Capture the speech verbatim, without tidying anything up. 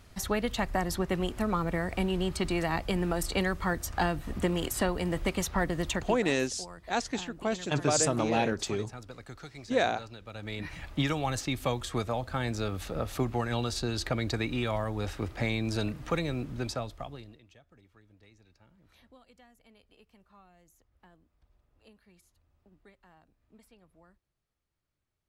The best way to check that is with a meat thermometer, and you need to do that in the most inner parts of the meat, so in the thickest part of the turkey. Point is, or, ask us um, your questions about emphasis on the latter two. It sounds a bit like a cooking segment, yeah. doesn't it? But I mean, you don't want to see folks with all kinds of uh, foodborne illnesses coming to the E R with, with pains and putting in themselves probably in, in jeopardy for even days at a time. Well, it does, and it, it can cause um, increased uh, missing of work.